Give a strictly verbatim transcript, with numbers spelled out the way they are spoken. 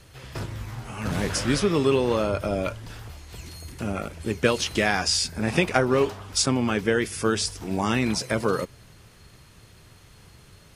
All right, so these were the little, uh, uh, uh, they belch gas. And I think I wrote some of my very first lines ever